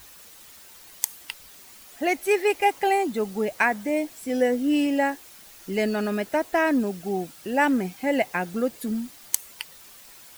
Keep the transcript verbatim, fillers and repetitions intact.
Ɣletivi keklẽ dzogoe ade si le ɣi la le nɔnɔmetata nogo la me hele aglo tum.